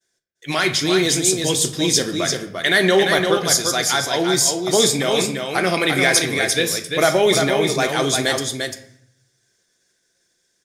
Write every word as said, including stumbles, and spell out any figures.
my dream my isn't dream supposed isn't to please everybody. everybody. And I know and what my, know purpose, what my purpose is. Like, I've, like, always, I've, always, I've always known, always known, I don't know how many of you guys can relate to this, but I've always known, like, I was meant